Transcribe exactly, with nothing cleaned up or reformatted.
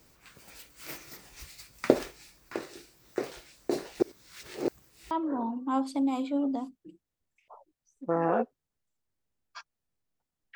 Tá bom, mas você me ajuda? Uhum.